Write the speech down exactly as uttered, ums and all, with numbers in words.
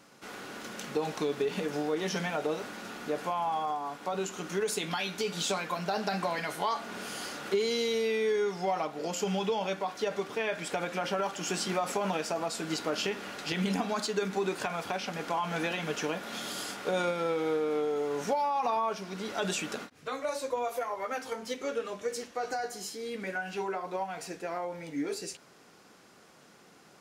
Donc euh, ben, vous voyez, je mets la dose. Il n'y a pas, pas de scrupule. C'est Maïté qui serait contente encore une fois. Et voilà, grosso modo on répartit à peu près, puisqu'avec la chaleur tout ceci va fondre et ça va se dispatcher. J'ai mis la moitié d'un pot de crème fraîche, mes parents me verraient, ils me tueraient. Euh, voilà, je vous dis à de suite. Donc là ce qu'on va faire, on va mettre un petit peu de nos petites patates ici, mélangées au lardon, et cetera au milieu. C'est ce